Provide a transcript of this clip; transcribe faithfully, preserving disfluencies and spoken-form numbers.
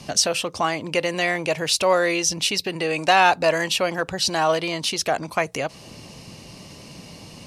that social client and get in there and get her stories. And she's been doing that better and showing her personality, and she's gotten quite the up.